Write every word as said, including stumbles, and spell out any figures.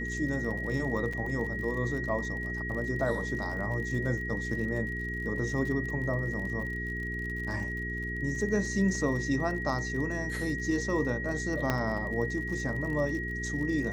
去那种，因为我的朋友很多都是高手嘛，他们就带我去打，然后去那种群里面，有的时候就会碰到那种说，哎，你这个新手喜欢打球呢，可以接受的，但是吧，我就不想那么一出力了。